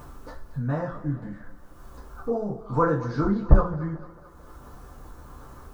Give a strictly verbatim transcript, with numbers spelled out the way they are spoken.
Mère Ubu. Oh, voilà du joli, père Ubu.